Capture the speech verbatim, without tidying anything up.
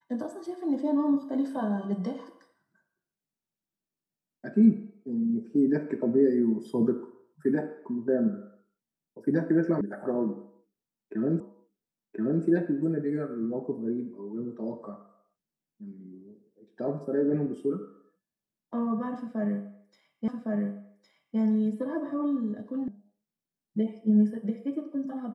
أنت أصلًا شايف إن في أنواع مختلفة للضحك؟ أكيد، إن في ضحك طبيعي وصادق، في ضحك مُدام، وفي ضحك بيطلع من الإحراج، كمان كمان في ضحك بيكون نتيجة من موقف غريب أو غير متوقع، يعني أنتِ بتعرفي تفرّقي بينهم بسهولة؟ آه، باعرف أفرّق، باعرف أفرّق، يعني الصراحة باحاول أكون ضح يعني س ضحكتي تكون طالعة